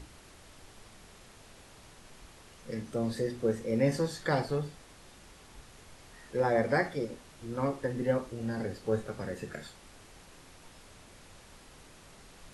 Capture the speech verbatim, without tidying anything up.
Entonces, pues en esos casos, la verdad que no tendría una respuesta para ese caso.